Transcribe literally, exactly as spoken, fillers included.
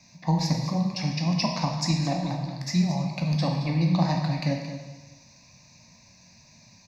抱成功除咗足球戰略能力之外，更重要應該係佢嘅